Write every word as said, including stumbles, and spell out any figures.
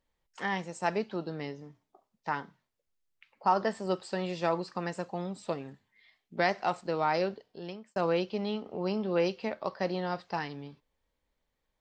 Ai, você sabe tudo mesmo. Tá. Qual dessas opções de jogos começa com um sonho? Breath of the Wild, Link's Awakening, Wind Waker, Ocarina of Time?